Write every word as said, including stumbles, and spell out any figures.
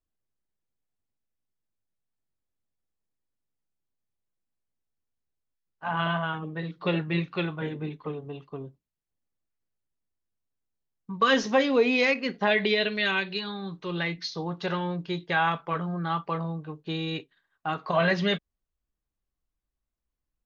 हाँ हाँ, बिल्कुल बिल्कुल भाई, बिल्कुल बिल्कुल। बस भाई वही है कि थर्ड ईयर में आ गया हूँ, तो लाइक सोच रहा हूँ कि क्या पढूं ना पढूं, क्योंकि कॉलेज में